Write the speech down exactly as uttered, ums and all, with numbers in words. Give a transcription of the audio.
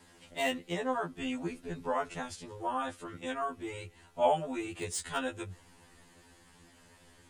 And N R B, we've been broadcasting live from N R B all week. It's kind of the